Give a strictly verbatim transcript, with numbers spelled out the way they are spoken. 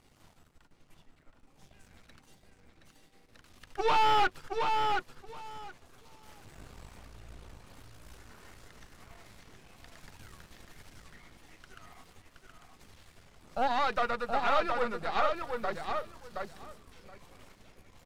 What? What? What? 어, 아, 나, 나, 나, 나, 안 하려고 했는데, 안 하려고 했는데, 안 하려고 했는데.